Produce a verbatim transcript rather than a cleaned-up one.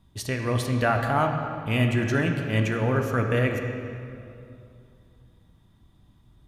estate roasting dot com, and your drink and your order for a bag of